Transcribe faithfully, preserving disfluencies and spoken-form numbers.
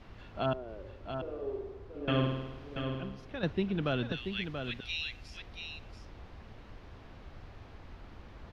Uh, uh, you know, you know, I'm just kind of thinking about it. Thinking about it.